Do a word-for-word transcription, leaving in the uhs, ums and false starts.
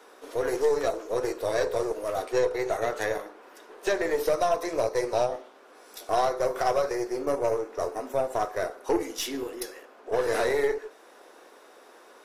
我哋都有，我哋代喺代用㗎啦，即係俾大家睇下。即係你哋上翻個天羅地網啊，有教咗你點樣個流感方法嘅，好原始喎呢樣嘢。我哋喺